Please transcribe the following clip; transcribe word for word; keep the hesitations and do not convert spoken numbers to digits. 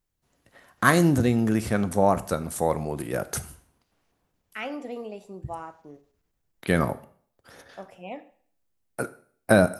eindringlichen Worten formuliert. Eindringlichen Worten. Genau. Okay. Äh,